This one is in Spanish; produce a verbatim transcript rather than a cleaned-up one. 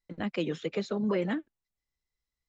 que yo sé que son buenas,